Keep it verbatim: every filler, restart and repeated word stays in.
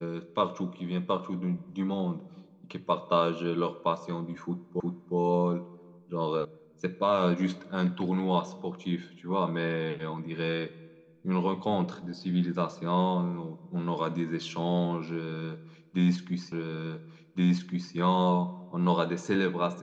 euh, partout, qui viennent partout du, du monde, qui partagent leur passion du football. football. Genre, euh, c'est pas juste un tournoi sportif, tu vois, mais on dirait une rencontre de civilisation. On, on aura des échanges, euh, des discussions, euh, des discussions, on aura des célébrations.